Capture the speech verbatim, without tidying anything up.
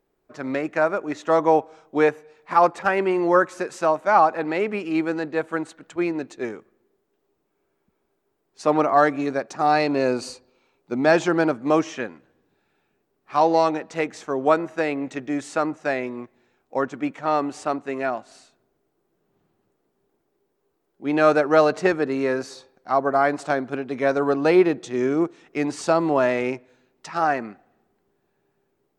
to make of it. We struggle with how timing works itself out, and maybe even the difference between the two. Some would argue that time is the measurement of motion, how long it takes for one thing to do something or to become something else. We know that relativity, as Albert Einstein put it together, related to, in some way, time.